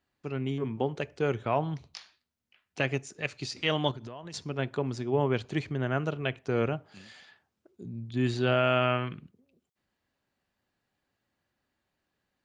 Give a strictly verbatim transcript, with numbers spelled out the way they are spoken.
voor een nieuwe Bond-acteur gaan, dat het even helemaal gedaan is, maar dan komen ze gewoon weer terug met een andere acteur. Hè. Mm. Dus... Uh,